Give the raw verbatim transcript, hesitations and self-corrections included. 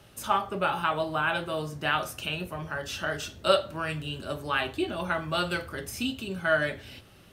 talked about how a lot of those doubts came from her church upbringing of, like, you know, her mother critiquing her